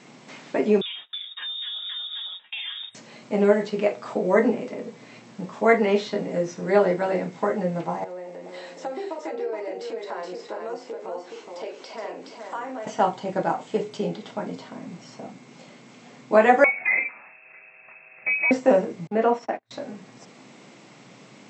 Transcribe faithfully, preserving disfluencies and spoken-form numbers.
But you, in order to get coordinated, and coordination is really, really important in the violin. Some people can do it in two times, but most people take ten. I myself take about fifteen to twenty times. So, whatever. Here's the middle section.